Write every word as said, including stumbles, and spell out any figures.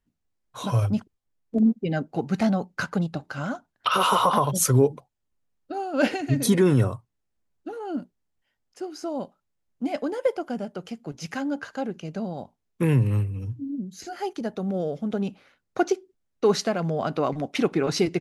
まあ、はい。煮込みっていうのは、こう、豚の角煮とか、はははは、あと、すご。うん。できるんや。うん。そうそう。ね、お鍋とかだと結構時間がかかるけど、うんうんうん。うん、炊飯器だともう本当にポチッと押したらもうあとはもうピロピロ教えて